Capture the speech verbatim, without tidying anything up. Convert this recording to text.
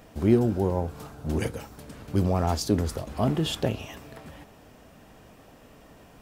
Real world rigor. We want our students to understand